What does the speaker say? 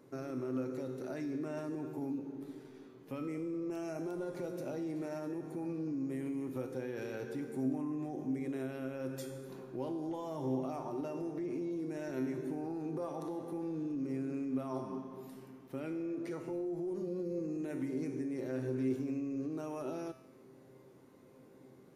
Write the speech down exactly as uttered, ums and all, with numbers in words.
ملكت أيمانكم فمما ملكت أيمانكم من فتياتكم المؤمنات والله أعلم بإيمانكم بعضكم من بعض فانكحوهن بإذن أهلهن وآتوهن